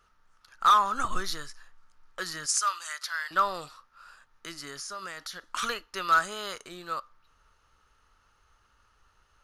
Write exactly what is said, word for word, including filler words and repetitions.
I don't know. It's just, it's just something had turned on. It's just something had clicked in my head. You know.